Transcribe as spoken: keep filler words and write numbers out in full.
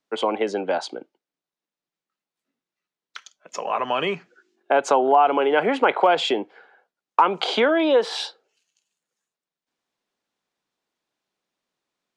on his investment. That's a lot of money. That's a lot of money. Now, here's my question. I'm curious.